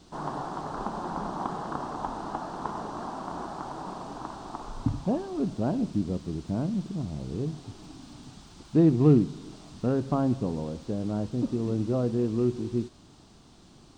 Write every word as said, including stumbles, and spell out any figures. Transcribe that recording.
Well, we're trying to keep up with the times. You know how it is. Dave Luce, very fine soloist, and I think you'll enjoy Dave Luce as he